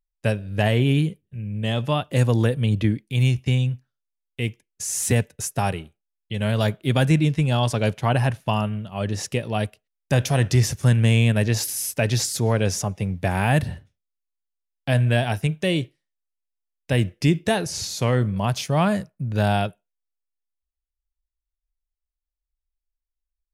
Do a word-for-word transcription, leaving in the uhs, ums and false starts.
that they never ever let me do anything except study. You know, like if I did anything else, like I've tried to have fun, I would just get like, they'd try to discipline me and they just, they just saw it as something bad. And that I think they, they did that so much, right? That